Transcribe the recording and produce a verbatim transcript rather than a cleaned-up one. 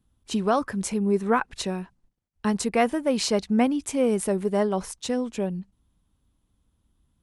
She welcomed him with rapture, and together they shed many tears over their lost children.